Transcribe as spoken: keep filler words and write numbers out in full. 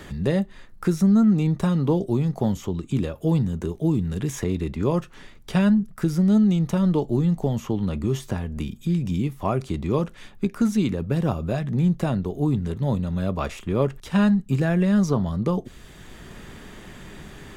de kızının Nintendo oyun konsolu ile oynadığı oyunları seyrediyor. Ken kızının Nintendo oyun konsoluna gösterdiği ilgiyi fark ediyor ve kızıyla beraber Nintendo oyunlarını oynamaya başlıyor. Ken ilerleyen zamanda